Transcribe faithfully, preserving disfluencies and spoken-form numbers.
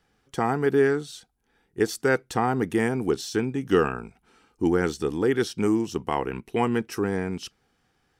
Time it is? It's that time again with Cindy Gurn, who has the latest news about employment trends,